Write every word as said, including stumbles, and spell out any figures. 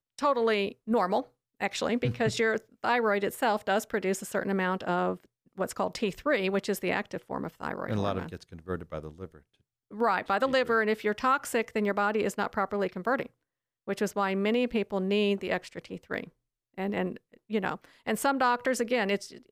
totally normal, actually, because your thyroid itself does produce a certain amount of what's called T three, which is the active form of thyroid And a lot hormone. of it gets converted by the liver. To, right, by the T three. Liver. And if you're toxic, then your body is not properly converting, which is why many people need the extra T three. And, and you know, and some doctors, again, it's